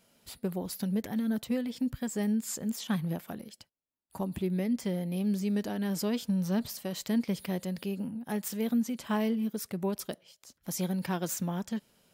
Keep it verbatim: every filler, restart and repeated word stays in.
Bewusst und mit einer natürlichen Präsenz ins Scheinwerferlicht. Komplimente nehmen Sie mit einer solchen Selbstverständlichkeit entgegen, als wären sie Teil Ihres Geburtsrechts, was Ihren charismatischen